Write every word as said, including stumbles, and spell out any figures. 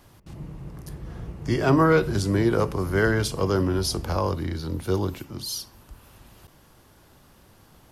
The emirate is made up of various other municipalities and villages.